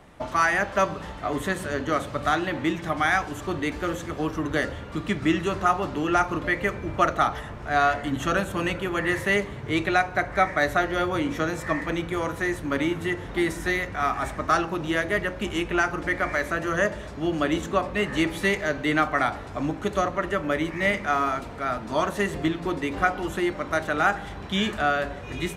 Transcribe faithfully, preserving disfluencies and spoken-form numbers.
मौका आया तब उसे जो अस्पताल ने बिल थमाया उसको देखकर उसके होश उड़ गए, क्योंकि बिल जो था वो दो लाख रुपए के ऊपर था। इंश्योरेंस होने की वजह से एक लाख तक का पैसा जो है वो इंश्योरेंस कंपनी की ओर से इस मरीज के इससे अस्पताल को दिया गया, जबकि एक लाख रुपए का पैसा जो है वो मरीज को अपने जेब से देना पड़ा। मुख्य तौर पर जब मरीज ने गौर से इस बिल को देखा तो उसे ये पता चला कि जिस